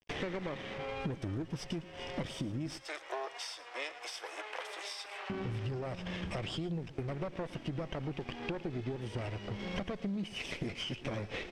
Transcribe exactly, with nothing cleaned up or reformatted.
Кагабаш. В этом выпуске архивисты о себе и своей профессии. В делах архивных иногда просто тебя как будто кто-то ведет за руку. Вот это мистика, я считаю.